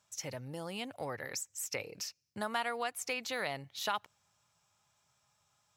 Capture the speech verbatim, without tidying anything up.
hit a million orders stage. No matter what stage you're in, shop